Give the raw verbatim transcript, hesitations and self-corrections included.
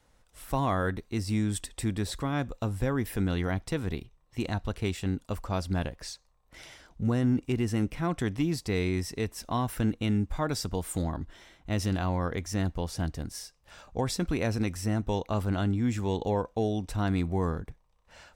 Fard is used to describe a very familiar activity, the application of cosmetics. When it is encountered these days, it's often in participle form, as in our example sentence, or simply as an example of an unusual or old-timey word.